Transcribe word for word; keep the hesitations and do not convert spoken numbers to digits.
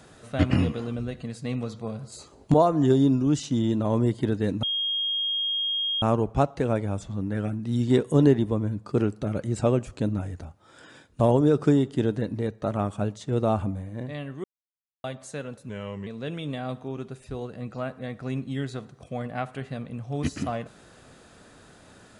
family of Elimelech, and his name was Boaz. 모압 여인 룻이 나오미에게 이르되 나로 밭에 가게 하소서. 내가 네게 은혜를 입으면 그를 따라 이삭을 주겠나이다. 나오미가 그에게 이르되 내 따라 갈지어다 하매. And Ruth said unto Naomi, let me now go to the field and glean ears of the corn after him in whose sight.